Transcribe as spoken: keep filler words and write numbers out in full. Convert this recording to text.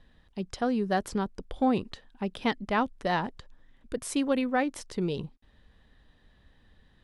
I tell you that's not the point. I can't doubt that. But see what he writes to me.